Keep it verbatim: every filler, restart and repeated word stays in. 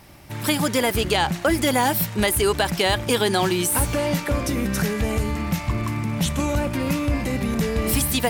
Frérot de la Vega, Oldelaf, Maceo Parker et Renan Luce. Appelle quand tu te réveilles, je pourrais plus me débiner. Festival